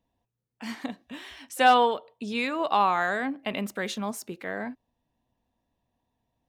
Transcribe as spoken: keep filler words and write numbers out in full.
So you are an inspirational speaker.